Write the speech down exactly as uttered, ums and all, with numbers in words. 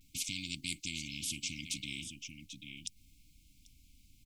It's kind of the big thing I'm also trying to do. Also trying to do.